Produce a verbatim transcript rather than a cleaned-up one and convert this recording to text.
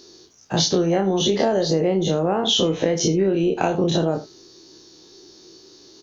Estudià música des de ben jove, solfeig i violí al conservatori.